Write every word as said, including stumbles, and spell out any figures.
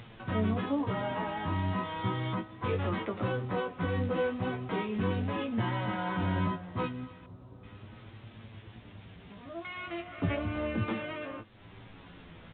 que pronto pronto tendremos que eliminar.